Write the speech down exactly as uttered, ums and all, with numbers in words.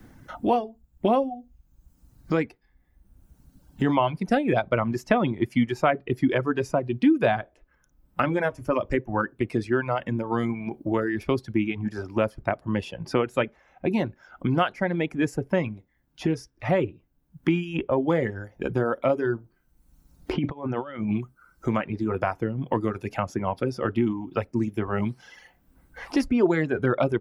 Whoa, whoa. Like, your mom can tell you that, but I'm just telling you, if you decide, if you ever decide to do that, I'm going to have to fill out paperwork because you're not in the room where you're supposed to be and you just left without permission. So it's like, again, I'm not trying to make this a thing. Just, hey, be aware that there are other people in the room who might need to go to the bathroom or go to the counseling office or do like leave the room. Just be aware that there are other